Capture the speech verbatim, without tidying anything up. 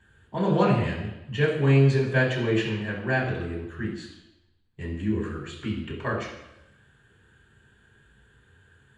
On the one hand, Jeff Wayne's infatuation had rapidly increased in view of her speedy departure.